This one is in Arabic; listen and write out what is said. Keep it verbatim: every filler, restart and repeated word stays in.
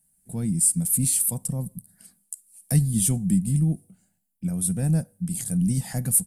كويس، مفيش فترة اي جوب بيجيله لو زبالة بيخليه حاجة في